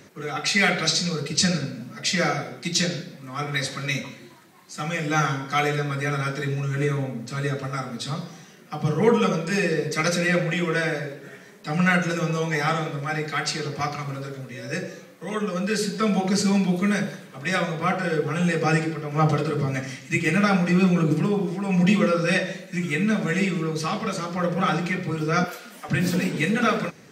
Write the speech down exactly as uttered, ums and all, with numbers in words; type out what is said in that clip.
ஒரு அக்ஷயா ட்ரஸ்ட்னு ஒரு kitchen, Akshaya kitchen ஒன்று ஆர்கனைஸ் பண்ணி சமையல்லாம் காலையில் மத்தியானம் ராத்திரி மூணு வேலையும் ஜாலியாக பண்ண ஆரம்பித்தோம். அப்போ ரோட்டில் வந்து சடச்சடையாக முடியோட தமிழ்நாட்டிலேருந்து வந்தவங்க யாரும் அந்த மாதிரி காட்சிகளை பார்க்காம இருந்திருக்க முடியாது. ரோட்டில் வந்து சித்தம் போக்கு சிவம் போக்குன்னு அப்படியே அவங்க பாட்டு மனநிலை பாதிக்கப்பட்டவங்களாம் படுத்திருப்பாங்க. இதுக்கு என்னடா முடிவு, உங்களுக்கு இவ்வளோ இவ்வளோ முடி வளருது, இதுக்கு என்ன வழி, இவ்வளோ சாப்பிட சாப்பாடு பூரா அதுக்கே போயிருதா அப்படின்னு சொல்லி என்னடா பண்ண